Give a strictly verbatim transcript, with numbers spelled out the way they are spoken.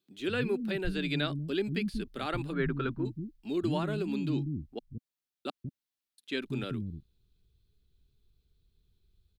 July ముప్పైన జరిగిన Olympics ప్రారంభ వేడుకలకు మూడు వారాల ముందు చేరుకున్నారు.